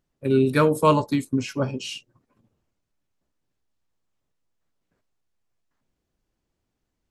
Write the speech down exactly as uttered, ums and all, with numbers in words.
الجو فيها لطيف مش وحش.